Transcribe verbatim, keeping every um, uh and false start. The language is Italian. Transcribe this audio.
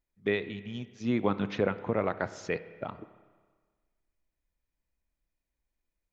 Beh, inizi quando c'era ancora la cassetta.